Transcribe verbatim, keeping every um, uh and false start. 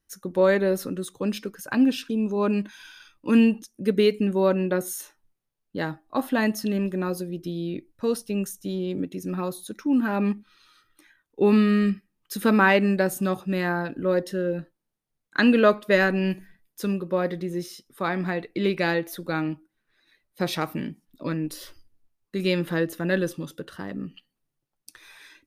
Gebäudes und des Grundstückes angeschrieben wurden und gebeten wurden, das ja, offline zu nehmen, genauso wie die Postings, die mit diesem Haus zu tun haben, um zu vermeiden, dass noch mehr Leute angelockt werden zum Gebäude, die sich vor allem halt illegal Zugang verschaffen und gegebenenfalls Vandalismus betreiben.